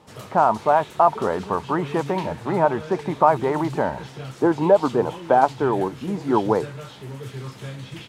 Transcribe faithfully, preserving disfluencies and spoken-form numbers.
com slash upgrade for free shipping and three hundred sixty-five day returns. There's never been a faster or easier way